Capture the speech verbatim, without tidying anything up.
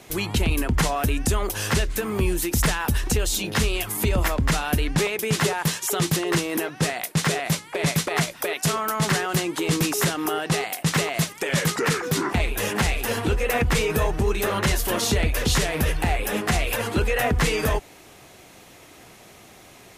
We came to party, don't let the music stop till she can't feel her body. Baby got something in her back, back, back, back, back. Turn around and give me some of that, that, that. Hey, hey, look at that big old booty on dance floor, shake, shake. Hey, hey, look at that big old